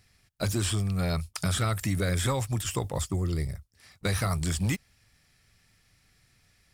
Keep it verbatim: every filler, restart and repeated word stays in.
Het is een, uh, een zaak die wij zelf moeten stoppen als Noorderlingen. Wij gaan dus niet